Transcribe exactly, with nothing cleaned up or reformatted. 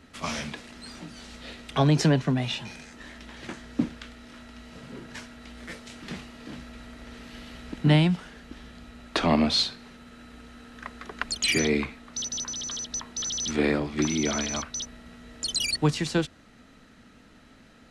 find? I'll need some information. Name? Thomas. J. Vale, V E I L. What's your social?